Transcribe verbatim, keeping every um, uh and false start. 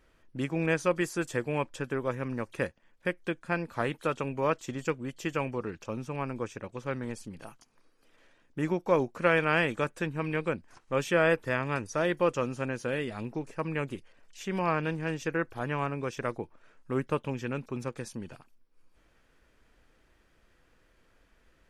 미국 내 서비스 제공업체들과 협력해 획득한 가입자 정보와 지리적 위치 정보를 전송하는 것이라고 설명했습니다. 미국과 우크라이나의 이 같은 협력은 러시아에 대항한 사이버 전선에서의 양국 협력이 심화하는 현실을 반영하는 것이라고 로이터 통신은 분석했습니다.